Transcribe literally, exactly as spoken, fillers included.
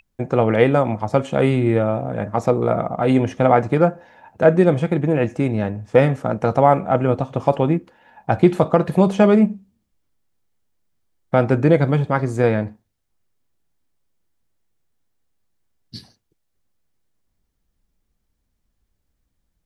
أنت لو العيلة ما حصلش أي يعني حصل أي مشكلة بعد كده، هتؤدي إلى مشاكل بين العيلتين يعني، فاهم؟ فأنت طبعًا قبل ما تاخد الخطوة دي، أكيد فكّرت في نقطة شبه دي، فأنت الدنيا كانت مشيت معاك إزاي يعني؟